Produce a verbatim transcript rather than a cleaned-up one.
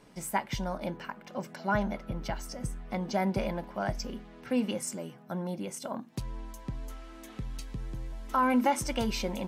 intersectional impact of climate injustice and gender inequality, previously on MediaStorm. Our investigation into